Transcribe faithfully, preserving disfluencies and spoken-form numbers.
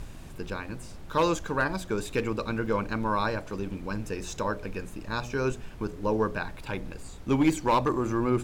the Giants. Carlos Carrasco is scheduled to undergo an M R I after leaving Wednesday's start against the Astros with lower back tightness. Luis Robert was removed